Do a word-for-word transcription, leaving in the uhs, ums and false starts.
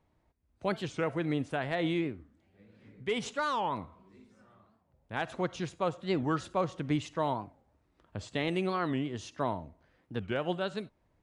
Point yourself with me and say, hey, you. Be strong. Be strong. That's what you're supposed to do. We're supposed to be strong. A standing army is strong. The devil doesn't